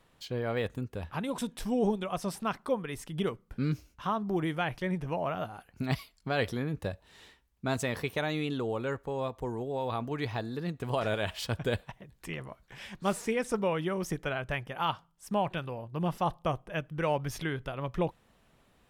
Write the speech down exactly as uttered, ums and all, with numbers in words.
Så jag vet inte. Han är också tvåhundra, alltså snacka om riskgrupp. Mm. Han borde ju verkligen inte vara där. Nej, verkligen inte. Men sen skickar han ju in Lawler på, på Raw och han borde ju heller inte vara där. Så att det... det var... Man ser så bara Joe sitter där och tänker, ah, smart ändå. De har fattat ett bra beslut där. De har plockat